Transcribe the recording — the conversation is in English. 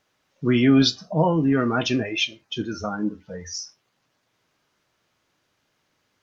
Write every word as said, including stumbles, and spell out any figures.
We used all your imagination to design the place.